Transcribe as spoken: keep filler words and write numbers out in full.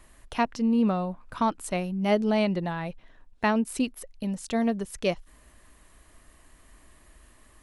Captain Nemo, Conseil, Ned Land, and I found seats in the stern of the skiff.